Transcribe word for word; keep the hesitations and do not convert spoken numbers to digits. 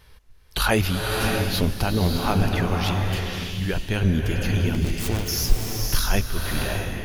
Très vite, son talent dramaturgique lui a permis d'écrire des pièces très populaires.